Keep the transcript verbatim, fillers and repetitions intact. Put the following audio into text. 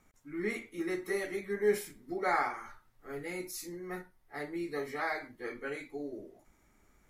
Lui, il était Régulus Boulard, un intime ami de Jacques de Brécourt.